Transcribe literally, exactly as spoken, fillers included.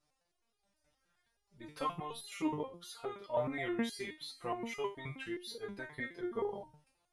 The Thomas shoebox had only receipts from shopping trips a decade ago.